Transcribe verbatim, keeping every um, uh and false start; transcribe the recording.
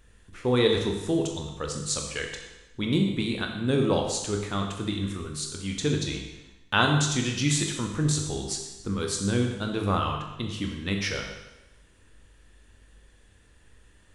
Employ a little thought on the present subject. We need be at no loss to account for the influence of utility, and to deduce it from principles, the most known and avowed in human nature.